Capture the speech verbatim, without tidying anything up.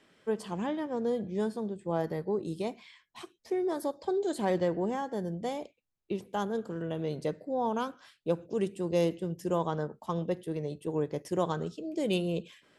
그걸 잘 하려면은 유연성도 좋아야 되고 이게 확 풀면서 턴도 잘 되고 해야 되는데 일단은 그러려면 이제 코어랑 옆구리 쪽에 좀 들어가는 광배 쪽이나 이쪽으로 이렇게 들어가는 힘들이